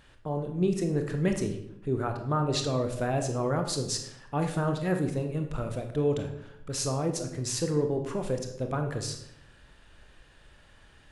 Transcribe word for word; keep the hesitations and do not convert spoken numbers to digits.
On meeting the committee, who had managed our affairs in our absence, I found everything in perfect order, besides a considerable profit at the bankers.